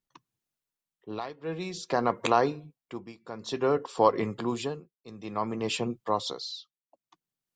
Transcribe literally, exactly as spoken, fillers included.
Libraries can apply to be considered for inclusion in the nomination process.